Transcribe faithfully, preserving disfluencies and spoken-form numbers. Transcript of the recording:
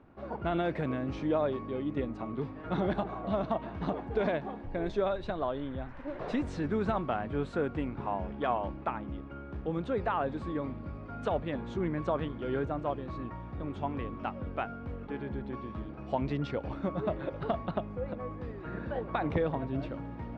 那那可能需要有一点长度，没有？对，可能需要像老鹰一样。其实尺度上本来就设定好要大一点。我们最大的就是用照片，书里面照片有有一张照片是用窗帘挡一半。对对对对对对，黄金球。所以那是半颗黄金球。